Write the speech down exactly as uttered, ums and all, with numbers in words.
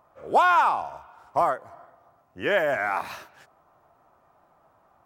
wow, or yeah.